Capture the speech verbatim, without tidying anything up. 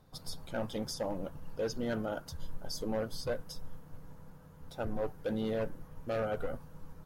counting song Besmia mat a Somerset ta Mobbenia Marago.